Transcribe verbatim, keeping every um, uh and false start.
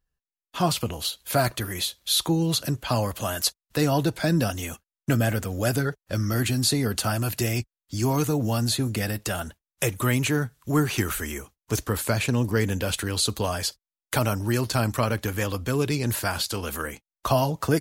Hospitals, factories, schools, and power plants, they all depend on you. No matter the weather, emergency, or time of day, you're the ones who get it done. At Grainger, we're here for you with professional-grade industrial supplies. Count on real-time product availability and fast delivery. Call, click,